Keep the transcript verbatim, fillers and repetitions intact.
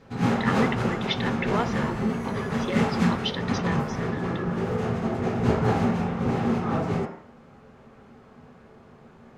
Damit wurde die Stadt Tórshavn offiziell zur Hauptstadt des Landes ernannt.